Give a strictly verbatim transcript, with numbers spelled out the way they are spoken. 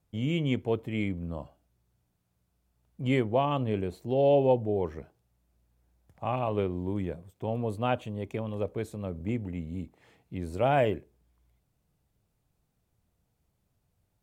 Іні потрібно Євангеліє, Слово Боже. Алілуя! В тому значенні, яке воно записано в Біблії. Ізраїль